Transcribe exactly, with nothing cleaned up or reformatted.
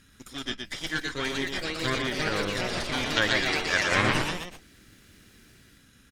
included Peter Coyne, Claudia Jones, Steve Knight, and